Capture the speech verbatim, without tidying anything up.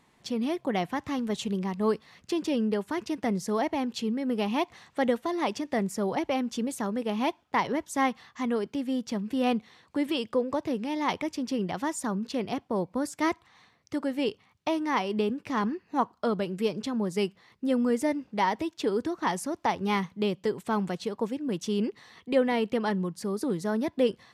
Trên hết của Đài Phát thanh và Truyền hình Hà Nội, chương trình được phát trên tần số ép em chín mươi mê ga héc và được phát lại trên tần số ép em chín mươi sáu mê ga héc tại website hanoitv chấm vn. Quý vị cũng có thể nghe lại các chương trình đã phát sóng trên Apple Podcast. Thưa quý vị, e ngại đến khám hoặc ở bệnh viện trong mùa dịch, nhiều người dân đã tích trữ thuốc hạ sốt tại nhà để tự phòng và chữa covid mười chín. Điều này tiềm ẩn một số rủi ro nhất định